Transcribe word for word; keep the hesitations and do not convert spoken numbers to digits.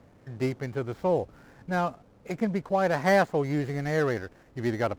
deep into the soil. Now, it can be quite a hassle using an aerator. You've either got to